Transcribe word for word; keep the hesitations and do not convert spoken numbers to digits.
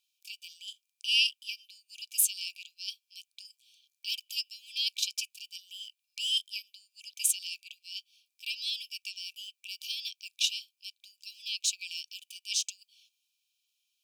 ಚಿತ್ರದಲ್ಲಿ ಎ ಎಂದು ಗುರುತಿಸಲಾಗಿರುವ ಮತ್ತು ಅರ್ಧಗೌಣಾಕ್ಷ ಚಿತ್ರದಲ್ಲಿ ಬಿ ಎಂದು ಗುರುತಿಸಲಾಗಿರುವ ಕ್ರಮಾನುಗತವಾಗಿ ಪ್ರಧಾನ ಅಕ್ಷ ಮತ್ತು ಗೌಣಾಕ್ಷಗಳ ಅರ್ಧದಷ್ಟು